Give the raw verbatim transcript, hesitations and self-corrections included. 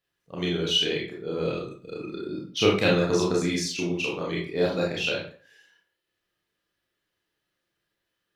a minőség, ö, ö, csökkennek azok az ízcsúcsok, amik érdekesek.